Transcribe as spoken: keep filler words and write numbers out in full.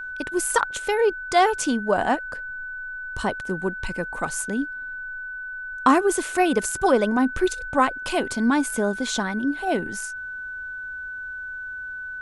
"It was such very dirty work," piped the woodpecker crossly. "I was afraid of spoiling my pretty bright coat and my silver shining hose."